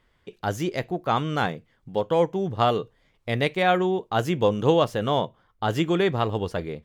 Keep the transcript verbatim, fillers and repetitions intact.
আজি একো কাম নাই বতৰটোও ভাল এনেকে আৰু আজি বন্ধও আছে ন আজি গ'লেই ভাল হ'ব চাগে